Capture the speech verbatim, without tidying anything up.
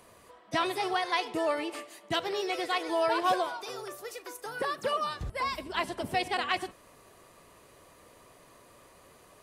Diamonds ain't wet like Dory. Dubbing these niggas like Lori. Hold on. They always switching for stories. Don't do all that. If you ice up the face, gotta ice up.